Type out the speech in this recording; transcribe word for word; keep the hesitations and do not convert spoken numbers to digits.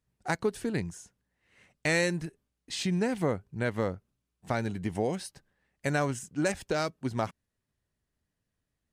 I got feelings. And she never, never finally divorced. And I was left up with my